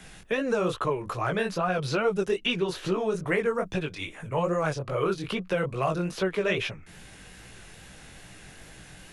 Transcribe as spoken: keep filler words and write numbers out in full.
In those cold climates, I observed that the eagles flew with greater rapidity, in order, I suppose, to keep their blood in circulation.